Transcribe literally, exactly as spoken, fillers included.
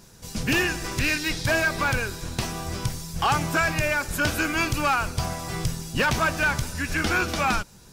Biz birlikte yaparız. Antalya'ya sözümüz var. Yapacak gücümüz var.